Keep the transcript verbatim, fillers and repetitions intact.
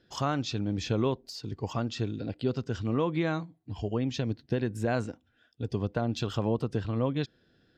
לכוחן של ממשלות, לכוחן של ענקיות הטכנולוגיה, אנחנו רואים שהמטוטלת זזה לטובתן של חברות הטכנולוגיה.